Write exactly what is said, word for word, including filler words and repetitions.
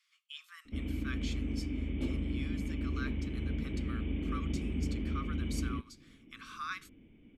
Even infections can use the galectin and the pentamer proteins to cover themselves and hide